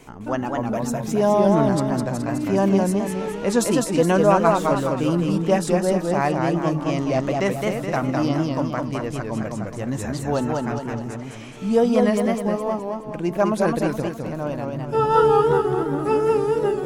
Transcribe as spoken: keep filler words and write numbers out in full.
buena, buena conversación, unas cuantas canciones. Eso sí, que no lo haga solo, que invite a su vez a alguien con quien le apetece también compartir esa conversación, esas buenas canciones. Y hoy en este juego rizamos el rizo.